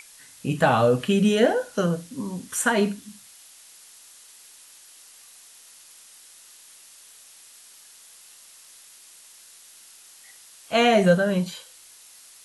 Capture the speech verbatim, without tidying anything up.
e tal. Eu queria uh, sair. É, exatamente.